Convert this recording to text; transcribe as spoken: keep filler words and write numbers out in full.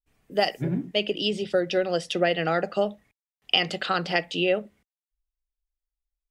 that mm-hmm. make it easy for a journalist to write an article and to contact you?